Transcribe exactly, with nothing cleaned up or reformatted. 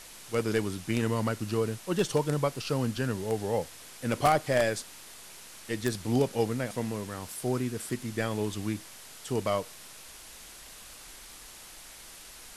whether they was being around Michael Jordan or just talking about the show in general overall. And the podcast, it just blew up overnight from around forty to fifty downloads a week to about